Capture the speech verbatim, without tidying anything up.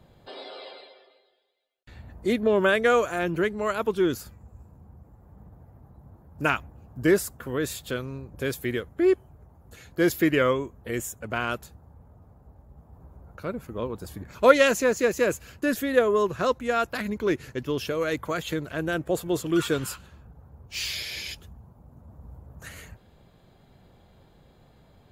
Eat more mango and drink more apple juice. Now, this question, this video, beep, this video is about, I kind of forgot what this video, oh yes, yes, yes, yes, this video will help you out technically. It will show a question and then possible solutions. Shh.